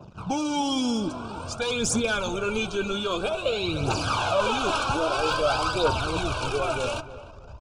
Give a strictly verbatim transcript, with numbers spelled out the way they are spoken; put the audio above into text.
Boo! Stay in Seattle. We don't need you in New York. Hey! How are you? Good. How you doing? I'm good. How are you? I'm good.